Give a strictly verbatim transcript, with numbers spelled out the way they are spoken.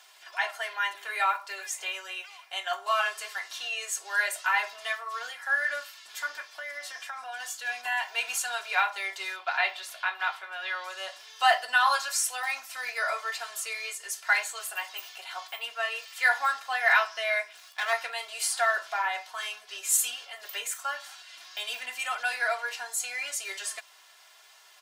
I play mine three octaves daily in a lot of different keys, whereas I've never really heard of trumpet players or trombonists doing that. Maybe some of you out there do, but I just, I'm not familiar with it. But the knowledge of slurring through your overtone series is priceless, and I think it could help anybody. If you're a horn player out there, I recommend you start by playing the C and the bass clef, and even if you don't know your overtone series, you're just gonna